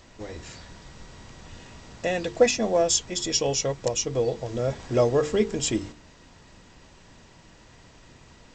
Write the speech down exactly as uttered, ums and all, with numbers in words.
wave. And the question was, is this also possible on a lower frequency?